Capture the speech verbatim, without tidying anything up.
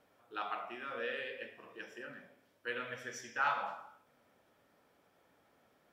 la partida de expropiaciones, pero necesitamos